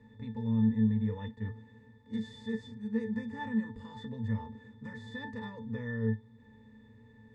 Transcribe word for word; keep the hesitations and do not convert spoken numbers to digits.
people on in media like to. It's just, they, they got an impossible job. They're sent out there